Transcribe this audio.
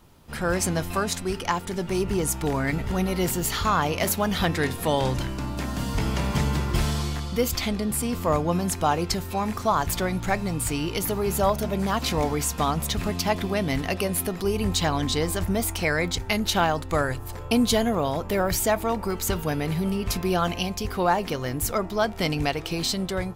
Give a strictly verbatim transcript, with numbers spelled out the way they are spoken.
Occurs in the first week after the baby is born, when it is as high as one hundred fold. This tendency for a woman's body to form clots during pregnancy is the result of a natural response to protect women against the bleeding challenges of miscarriage and childbirth. In general, there are several groups of women who need to be on anticoagulants or blood thinning medication during